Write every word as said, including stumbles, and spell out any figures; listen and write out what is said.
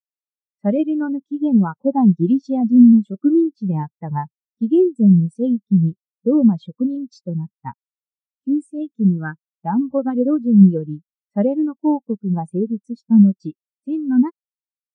サレルノの起源は古代ギリシア人の植民地であったが、紀元前に世紀にローマ植民地となった。きゅう世紀にはランゴバルド人によりサレルノ公国が成立した後、せんなな